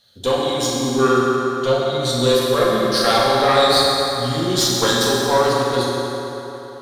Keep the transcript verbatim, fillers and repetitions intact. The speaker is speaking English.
Don't use Uber, don't use Lyft, wherever you travel, guys, use rental cars because